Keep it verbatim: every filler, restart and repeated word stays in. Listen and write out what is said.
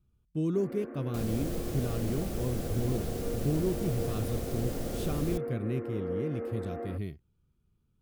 Polo کے قوانین کھلاڑیوں اور گھوڑوں دونوں کی حفاظت کو شامل کرنے کے لیے لکھے جاتے ہیں۔